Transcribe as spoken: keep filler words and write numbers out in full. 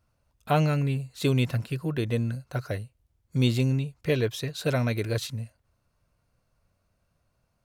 आं आंनि जिउनि थांखिखौ दैदेननो थाखाय मिजिंनि फेरलेबसे सोरां नागिरगासिनो।